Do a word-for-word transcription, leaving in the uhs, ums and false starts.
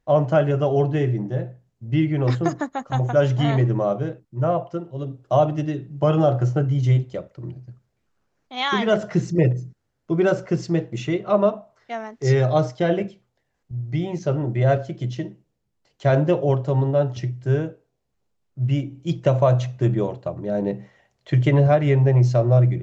Antalya'da ordu evinde. Bir gün olsun kamuflaj Evet. giymedim abi. Ne yaptın? Oğlum abi dedi barın arkasında D J'lik yaptım dedi. Bu Yani. biraz kısmet. Bu biraz kısmet bir şey ama Evet. e, askerlik bir insanın, bir erkek için kendi ortamından çıktığı bir ilk defa çıktığı bir ortam. Yani Türkiye'nin her yerinden insanlar geliyor.